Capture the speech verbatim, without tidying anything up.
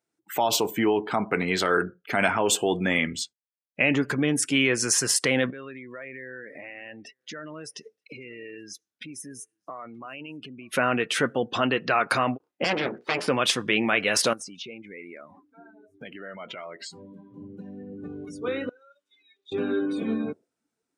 fossil fuel companies are kind of household names. Andrew Kaminsky is a sustainability writer and journalist. His pieces on mining can be found at triple pundit dot com. Andrew, thanks so much for being my guest on Sea Change Radio. Thank you very much, Alex.